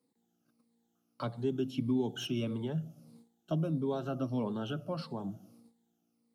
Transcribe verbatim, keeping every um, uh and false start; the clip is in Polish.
A gdyby ci było przyjemnie, to bym była zadowolona, że poszłam.